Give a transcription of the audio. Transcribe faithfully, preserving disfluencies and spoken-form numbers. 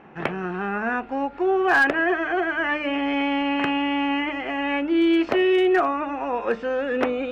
啊，姑姑啊那耶，你是我是你。